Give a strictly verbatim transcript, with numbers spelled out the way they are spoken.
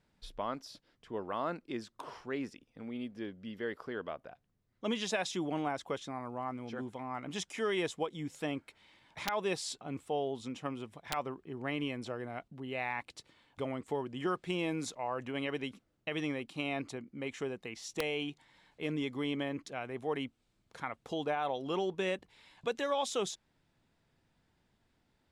response to Iran is crazy, and we need to be very clear about that. Let me just ask you one last question on Iran, then we'll sure. move on. I'm just curious what you think, how this unfolds in terms of how the Iranians are going to react going forward. The Europeans are doing everything everything they can to make sure that they stay in the agreement. Uh, they've already kind of pulled out a little bit, but they're also